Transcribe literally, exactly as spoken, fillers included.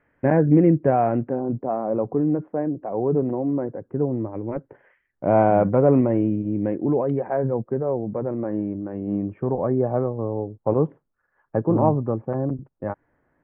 لا يا زميلي، انت انت انت لو كل الناس فاهم اتعودوا ان هم يتاكدوا من المعلومات، آه مم. بدل ما ي... ما يقولوا اي حاجه وكده، وبدل ما ي... ما ينشروا اي حاجه وخلاص، هيكون مم. افضل، فاهم يعني.